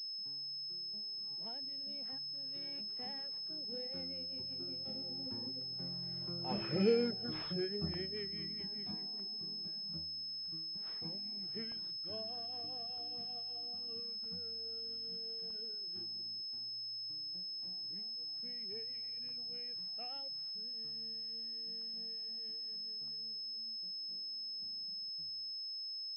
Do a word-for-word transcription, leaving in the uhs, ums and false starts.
Why did we have to be cast away? I heard the city from his garden. We were created without sin.